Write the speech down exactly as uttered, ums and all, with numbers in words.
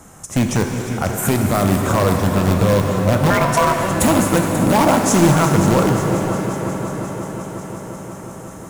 Teacher at Finn Valley College in Donegal. Uh, tell us, like, what actually happened? What,